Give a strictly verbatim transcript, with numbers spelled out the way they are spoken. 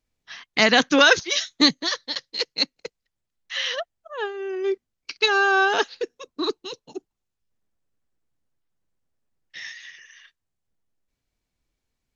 Era a tua vida. Ai, cara.